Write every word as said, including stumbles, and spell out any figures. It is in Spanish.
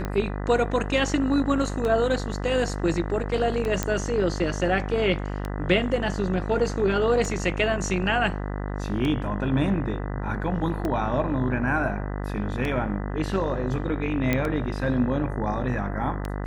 ¿Y pero por qué hacen muy buenos jugadores ustedes? Pues, ¿y por qué la liga está así? O sea, ¿será que venden a sus mejores jugadores y se quedan sin nada? Sí, totalmente. Acá un buen jugador no dura nada, se lo llevan. Eso yo creo que es innegable, que salen buenos jugadores de acá.